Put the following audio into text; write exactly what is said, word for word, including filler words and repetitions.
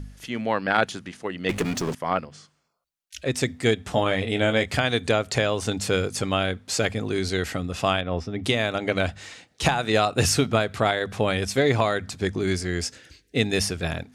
few more matches before you make it into the finals. It's a good point, you know, and it kind of dovetails into to my second loser from the finals. And again, I'm going to caveat this with my prior point. It's very hard to pick losers in this event.